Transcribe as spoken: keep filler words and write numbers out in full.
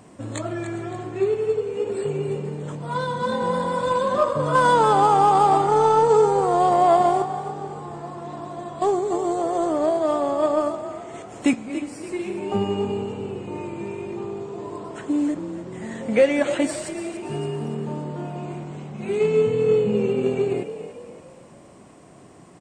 قال يحس